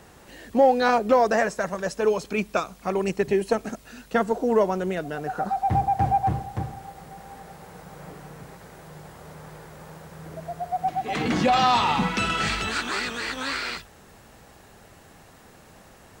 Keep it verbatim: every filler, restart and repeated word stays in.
Många glada hälsningar från Västerås. Britta, hallå nittio tusen. Kan jag få jourhavande medmänniska? Ja!